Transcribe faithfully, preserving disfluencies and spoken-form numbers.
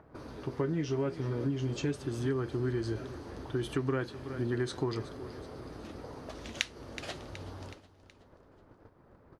то под них желательно в нижней части сделать вырезы, то есть убрать гель из кожи.